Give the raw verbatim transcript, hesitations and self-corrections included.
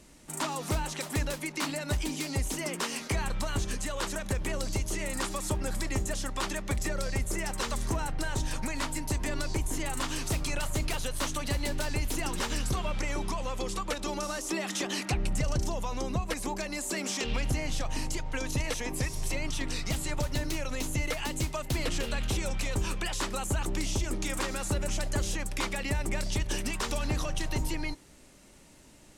Враж, как видовитый Лена и Енисей. Карт-бланш, делать рэп для белых детей, не способных видеть, где ширпотреб и где раритет. Это вклад наш, мы летим тебе на бите. Но всякий раз мне кажется, что я не долетел. Я снова брею голову, чтобы думалось легче. Как делать флоу, волну, новый звук, а не same shit. Мы те еще, тип людей, жить, птенчик. Я сегодня мирный, стереотипов меньше. Так chill, kid, пляж в глазах песчинки. Время совершать ошибки, кальян горчит. Никто не хочет идти меня.